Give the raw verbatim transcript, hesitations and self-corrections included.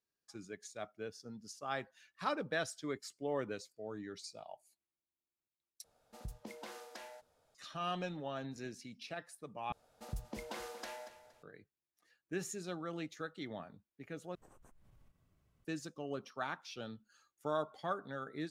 accept this and decide how to best to explore this for yourself. Common ones is he checks the box. This is a really tricky one because let's physical attraction for our partner is